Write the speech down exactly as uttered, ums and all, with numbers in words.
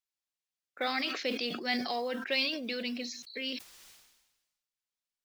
Chronic fatigue when overtraining during his rehab.